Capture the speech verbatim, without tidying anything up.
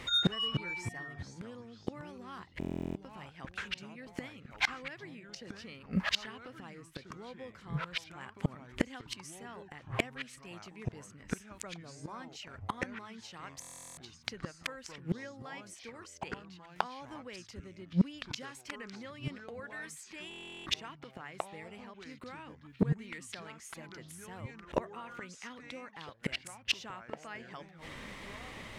Whether you're selling a little or a lot, Shopify helps you do your thing. However you cha-ching, Shopify is the global commerce platform that helps you sell at every stage of your business. From the launch your online shops to the first real-life store stage, all the way to the did we just hit a million orders stage. Shopify's there to help you grow. Whether you're selling scented soap or offering outdoor outfits, Shopify helps.